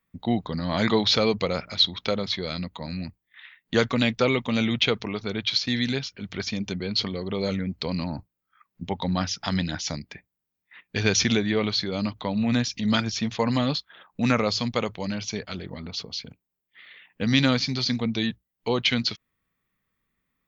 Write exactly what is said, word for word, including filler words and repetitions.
cuco, ¿no? Algo usado para asustar al ciudadano común. Y al conectarlo con la lucha por los derechos civiles, el presidente Benson logró darle un tono un poco más amenazante. Es decir, le dio a los ciudadanos comunes y más desinformados una razón para oponerse a la igualdad social. En mil novecientos cincuenta y ocho, en su